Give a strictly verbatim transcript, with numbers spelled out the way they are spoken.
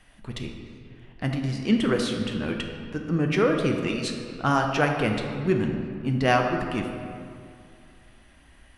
equity. And it is interesting to note that the majority of these are gigantic women endowed with a gift